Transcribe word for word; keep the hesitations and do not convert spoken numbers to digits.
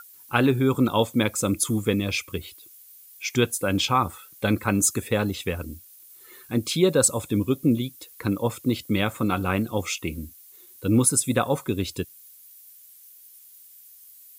Alle hören aufmerksam zu, wenn er spricht. Stürzt ein Schaf, dann kann es gefährlich werden. Ein Tier, das auf dem Rücken liegt, kann oft nicht mehr von allein aufstehen. Dann muss es wieder aufgerichtet